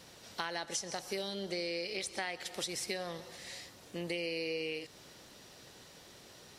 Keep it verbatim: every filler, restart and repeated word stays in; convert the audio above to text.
a la presentación de esta exposición de